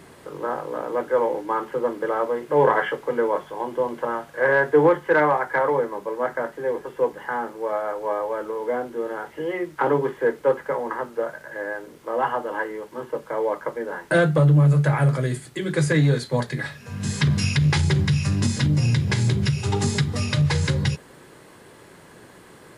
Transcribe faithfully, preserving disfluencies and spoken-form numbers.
la galo oo maantadan bilaabay dhowr casho kulli waa socon doontaa ee dawar jira waa kaaro ima bal markaa sidee wax soo baxaan waa waa waa la ogaan doonaa si anigu dadka on hadda la hadalhayo mansabka waa ka bidahay aad baad u mahadsantahay Cali Khaliif imika sayo sportiga